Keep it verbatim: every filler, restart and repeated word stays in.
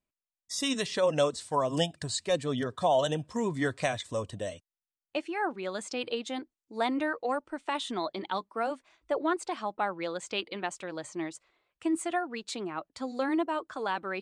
See the show notes for a link to schedule your call and improve your cash flow today. If you're a real estate agent, lender, or professional in Elk Grove that wants to help our real estate investor listeners, consider reaching out to learn about collaboration